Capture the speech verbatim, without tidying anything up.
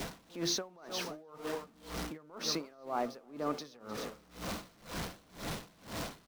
Thank you so much for your mercy in our lives that we don't deserve.